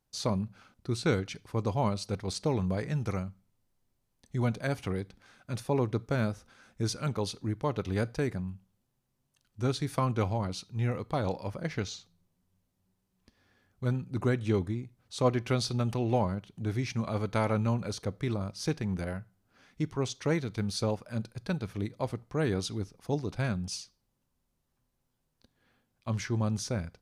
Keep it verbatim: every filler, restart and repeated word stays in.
son to search for the horse that was stolen by Indra. He went after it and followed the path his uncles reportedly had taken. Thus he found the horse near a pile of ashes. When the great yogi saw the transcendental Lord, the Vishnu avatar known as Kapila, sitting there, he prostrated himself and attentively offered prayers with folded hands. Anshuman said,